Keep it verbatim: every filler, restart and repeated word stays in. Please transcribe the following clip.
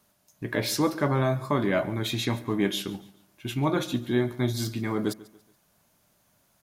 "Jakaś słodka melancholia unosi się w powietrzu, czyż młodość i piękność zginęły bez...